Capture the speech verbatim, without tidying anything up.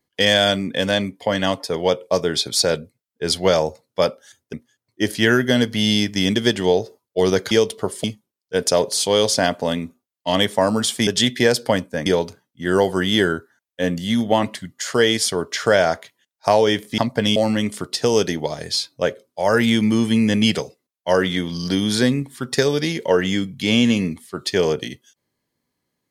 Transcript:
and and then point out to what others have said as well. But if you're going to be the individual or the field performer that's out soil sampling on a farmer's field, the G P S point thing, field year over year, and you want to trace or track how a company is performing fertility-wise, like, are you moving the needle? Are you losing fertility? Are you gaining fertility?